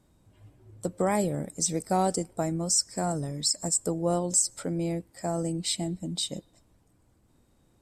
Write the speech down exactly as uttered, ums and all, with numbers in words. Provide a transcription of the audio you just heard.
The Brier is regarded by most curlers as the world's premier curling championship.